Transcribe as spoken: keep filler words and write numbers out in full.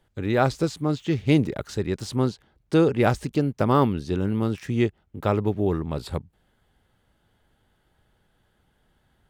رِیاستس منٛز چھِ ہیٚنٛدۍ اکثریتس منٛز، تہٕ رِیاست کیٚن تمام ضِلعن منٛز چُھ یہِ غلبہٕ وول مذہب۔